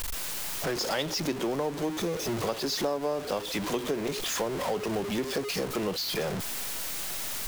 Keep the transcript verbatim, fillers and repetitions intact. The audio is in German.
Als einzige Donaubrücke in Bratislava darf die Brücke nicht von Automobilverkehr benutzt werden.